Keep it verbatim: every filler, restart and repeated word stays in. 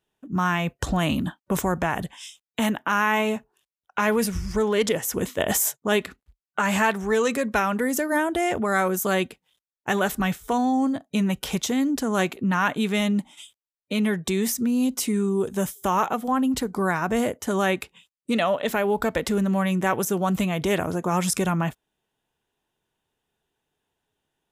my plane before bed. And I, I was religious with this. Like, I had really good boundaries around it where I was like, I left my phone in the kitchen to like not even introduce me to the thought of wanting to grab it, to like, you know, if I woke up at two in the morning, that was the one thing I did. I was like, well, I'll just get on my